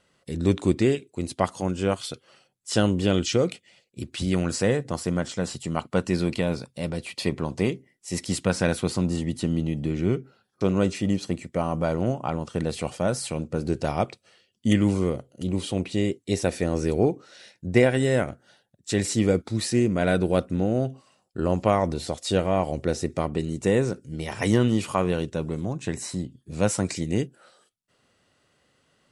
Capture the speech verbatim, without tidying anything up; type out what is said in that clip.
Et de l'autre côté, Queen's Park Rangers tient bien le choc. Et puis, on le sait, dans ces matchs-là, si tu marques pas tes occasions, eh ben, tu te fais planter. C'est ce qui se passe à la soixante-dix-huitième minute de jeu. Sean Wright-Phillips récupère un ballon à l'entrée de la surface sur une passe de Tarapt. Il ouvre, il ouvre son pied et ça fait un zéro. Derrière, Chelsea va pousser maladroitement. Lampard sortira remplacé par Benitez, mais rien n'y fera véritablement. Chelsea va s'incliner.